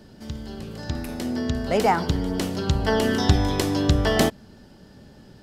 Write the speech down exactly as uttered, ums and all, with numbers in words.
Lay down.